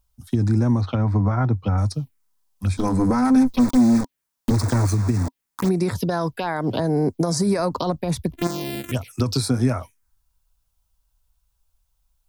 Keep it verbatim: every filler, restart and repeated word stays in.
via dilemma's ga je over waarde praten. En als je dan over waarde hebt, dan kun je met elkaar verbinden. Kom je dichter bij elkaar en dan zie je ook alle perspectieven. Ja, dat is, uh, ja.